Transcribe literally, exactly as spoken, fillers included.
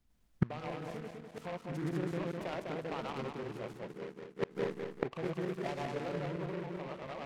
বাংলাদেশের সব বিভিন্ন চায় তাদের পাড়া ওখানে যদি